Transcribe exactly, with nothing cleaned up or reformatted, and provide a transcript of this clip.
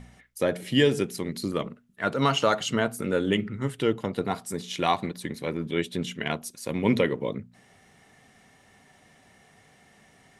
seit vier Sitzungen zusammen. Er hat immer starke Schmerzen in der linken Hüfte, konnte nachts nicht schlafen bzw. durch den Schmerz ist er munter geworden.